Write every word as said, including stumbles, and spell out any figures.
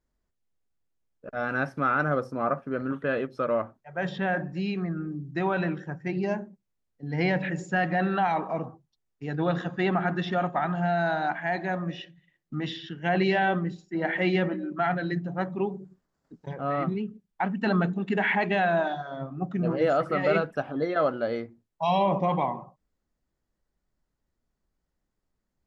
انا اسمع عنها بس ما اعرفش بيعملوا فيها ايه بصراحة. يا باشا دي من الدول الخفية اللي هي تحسها جنة على الأرض. هي دول خفية ما حدش يعرف عنها حاجة، مش مش غالية، مش سياحية بالمعنى اللي انت فاكره. انت اه. فاهمني؟ عارف انت لما تكون كده حاجة ممكن طب هي اصلا نسميها بلد ايه؟ ساحلية ولا ايه؟ اه طبعا.